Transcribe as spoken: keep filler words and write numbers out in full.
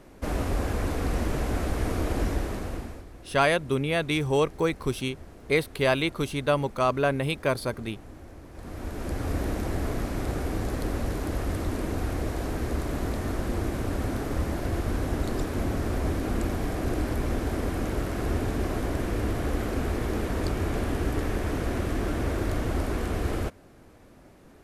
ਸ਼ਾਇਦ ਦੁਨੀਆ ਦੀ ਹੋਰ ਕੋਈ ਖੁਸ਼ੀ ਇਸ ਖਿਆਲੀ ਖੁਸ਼ੀ ਦਾ ਮੁਕਾਬਲਾ ਨਹੀਂ ਕਰ ਸਕਦੀ.